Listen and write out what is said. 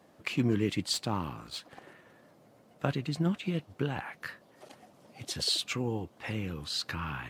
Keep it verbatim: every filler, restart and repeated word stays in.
accumulated stars. But it is not yet black. It's a straw-pale sky.